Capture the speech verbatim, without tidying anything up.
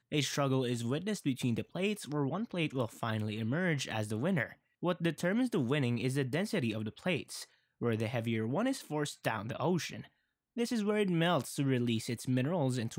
A struggle is witnessed between the plates where one plate will finally emerge as the winner. What determines the winning is the density of the plates, where the heavier one is forced down the ocean. This is where it melts to release its minerals into